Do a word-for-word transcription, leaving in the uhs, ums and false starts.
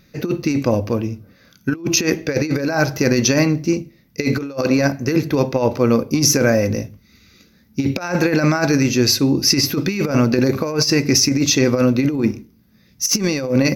tutti i popoli, luce per rivelarti alle genti e gloria del tuo popolo Israele. Il padre e la madre di Gesù si stupivano delle cose che si dicevano di lui. Simeone